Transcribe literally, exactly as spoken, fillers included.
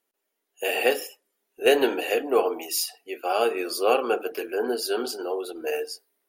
Ahat d anemhal n uɣmis, yebɣa ad iẓer ma beddlen zzemz neɣ uzmaz.